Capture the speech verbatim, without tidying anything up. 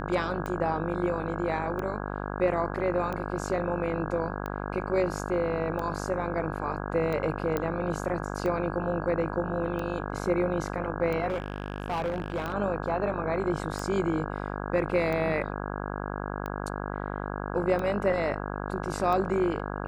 pianti da milioni di euro, però credo anche che sia il momento che queste mosse vengano fatte e che le amministrazioni comunque dei comuni si riuniscano per fare un piano e chiedere magari dei sussidi, perché ovviamente tutti i soldi